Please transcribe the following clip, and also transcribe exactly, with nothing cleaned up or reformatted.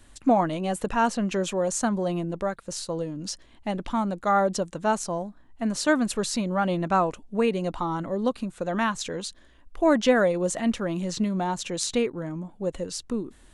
morning, as the passengers were assembling in the breakfast saloons, and upon the guards of the vessel, and the servants were seen running about, waiting upon or looking for their masters, poor Jerry was entering his new master's stateroom with his boot.